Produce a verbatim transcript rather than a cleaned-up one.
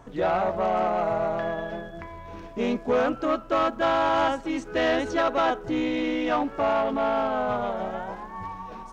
Já vai. Enquanto toda a assistência batiam palmas,